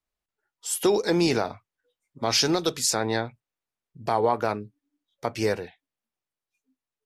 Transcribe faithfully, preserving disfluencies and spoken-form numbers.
Stół Emila, maszyna do pisania, bałagan, papiery.